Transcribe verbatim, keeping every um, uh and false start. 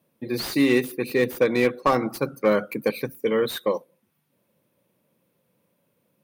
Nid yn syth, felly aethon ni'r plant adra gyda llythyr o'r ysgol.